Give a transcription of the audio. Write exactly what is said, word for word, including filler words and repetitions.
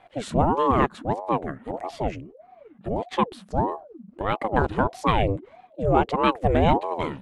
He swung the axe with vigor and precision, and the chips flew. But I could not help saying, "You ought to make the man do that."